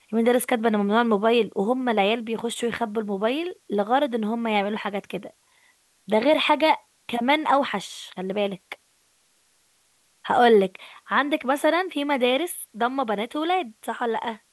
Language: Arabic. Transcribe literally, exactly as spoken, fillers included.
المدرس كاتبه ان ممنوع الموبايل، وهم العيال بيخشوا يخبوا الموبايل لغرض ان هم يعملوا حاجات كده. ده غير حاجه كمان اوحش، خلي بالك. هقولك، عندك مثلا في مدارس ضم بنات وولاد، صح ولا لا؟